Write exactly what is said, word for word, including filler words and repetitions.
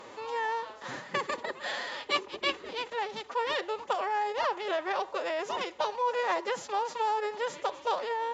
He quiet don't talk right then I'll be like very awkward leh so he talk more then I just smile smile then just talk talk ya